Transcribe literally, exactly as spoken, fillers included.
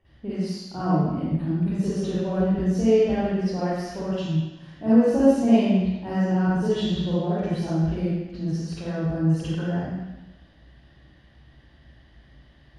His own income consisted of what had been saved out of his wife's fortune, and was thus named as an opposition to the larger sum paid to Missus Carroll by Mister Gray.